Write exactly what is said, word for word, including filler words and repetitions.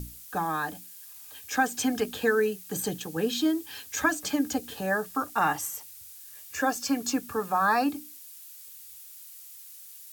God. Trust Him to carry the situation. Trust Him to care for us. Trust Him to provide